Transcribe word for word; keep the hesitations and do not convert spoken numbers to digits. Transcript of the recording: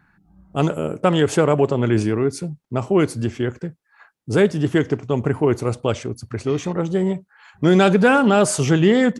Там ее вся работа анализируется, находятся дефекты. За эти дефекты потом приходится расплачиваться при следующем рождении. Но иногда нас жалеют